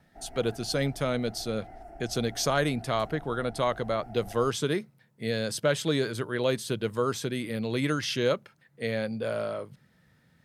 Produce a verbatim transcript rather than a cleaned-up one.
but at the same time, it's a, it's an exciting topic. We're going to talk about diversity, especially as it relates to diversity in leadership. And uh,